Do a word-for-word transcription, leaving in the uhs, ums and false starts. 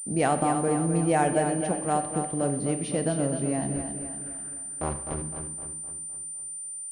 Bir adam böyle milyarderin çok rahat kurtulabileceği bir şeyden öldü yani.